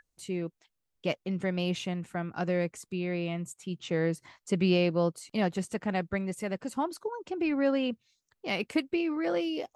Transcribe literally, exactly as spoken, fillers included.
to get information from other experienced teachers to be able to, you know, just to kind of bring this together. Because homeschooling can be really, yeah, it could be really